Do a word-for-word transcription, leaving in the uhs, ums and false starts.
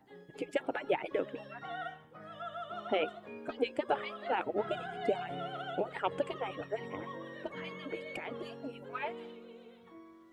chưa chắc là bà giải được luôn á. Thiệt, có những cái tôi thấy là ủa cái gì trời, ủa học tới cái này rồi đó hả? Tôi thấy nó bị cải tiến nhiều quá.